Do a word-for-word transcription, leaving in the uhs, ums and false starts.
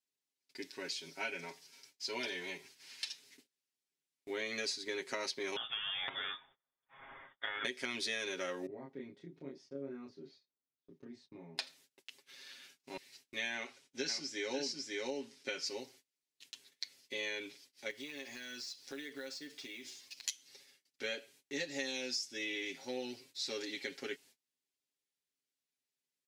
Good question. I don't know. So anyway, weighing this is going to cost me a lot. It comes in at a whopping two point seven ounces. So pretty small. Now, this now, is the old this is the old Petzl. And again, it has pretty aggressive teeth, but it has the hole so that you can put a